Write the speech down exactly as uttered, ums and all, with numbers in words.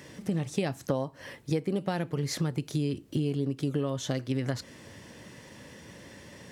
Την αρχή αυτό, γιατί είναι πάρα πολύ σημαντική η ελληνική γλώσσα και η διδασκαλία.